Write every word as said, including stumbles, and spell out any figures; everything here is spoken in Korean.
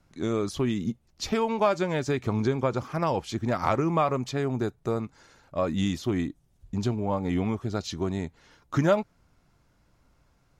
소위 채용 과정에서의 경쟁 과정 하나 없이 그냥 아름아름 채용됐던 이 소위 인천공항의 용역회사 직원이 그냥